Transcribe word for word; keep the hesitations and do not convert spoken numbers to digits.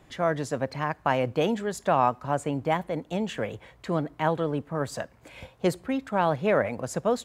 Charges of attack by a dangerous dog causing death and injury to an elderly person. His pretrial hearing was supposed